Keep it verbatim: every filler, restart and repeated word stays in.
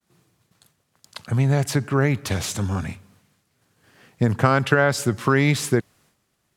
I mean, that's a great testimony. In contrast, the priest that